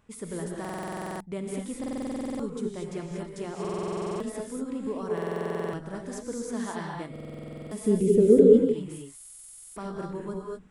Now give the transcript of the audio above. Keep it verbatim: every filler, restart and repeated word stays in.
sebelas tahun dan sekitar sepuluh juta jam kerja oleh sepuluh ribu orang, empat ratus perusahaan dan di seluruh Inggris. Kapal berbobot